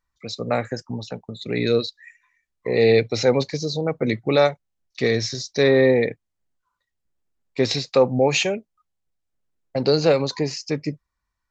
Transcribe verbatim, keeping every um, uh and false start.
personajes, cómo están construidos. Eh, pues sabemos que esta es una película que es este, que es stop motion. Entonces sabemos que es este tipo